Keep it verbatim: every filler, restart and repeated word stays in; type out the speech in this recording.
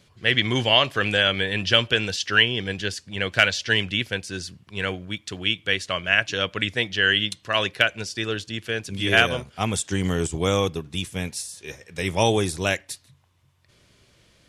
maybe move on from them and jump in the stream and just, you know, kind of stream defenses, you know, week to week based on matchup. What do you think, Jerry? You probably cutting the Steelers defense if you yeah, have them? I'm a streamer as well. The defense, they've always lacked